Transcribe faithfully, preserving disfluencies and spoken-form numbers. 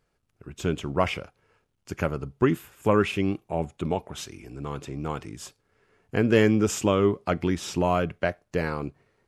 They returned to Russia to cover the brief flourishing of democracy in the nineteen nineties, and then the slow, ugly slide back down